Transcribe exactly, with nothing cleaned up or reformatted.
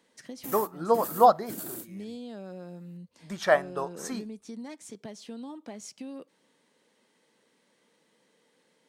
Lo, lo, lo ha detto ieri, mais, euh, dicendo euh, sì. Le métier de N A C c'est passionnant parce que